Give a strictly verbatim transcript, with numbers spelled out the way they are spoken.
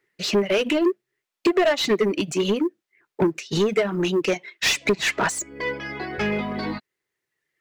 Regeln, überraschenden Ideen und jeder Menge Spielspaß.